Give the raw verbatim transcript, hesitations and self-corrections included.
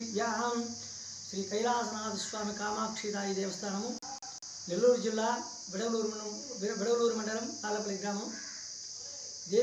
శ్రీ కైలాసనాథ స్వామి కామాక్షిదాయి దేవస్థానము నెల్లూరు జిల్లా విడవలూరు విడవలూరు మండలం తాళ్ళపల్లి గ్రామం